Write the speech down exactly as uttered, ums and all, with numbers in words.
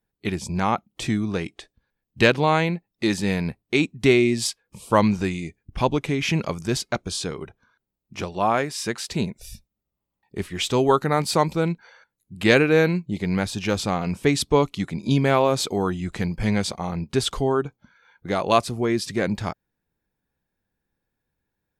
It is not too late. Deadline is in eight days from the publication of this episode, July sixteenth. If you're still working on something, get it in. You can message us on Facebook, you can email us, or you can ping us on Discord. We got lots of ways to get in touch.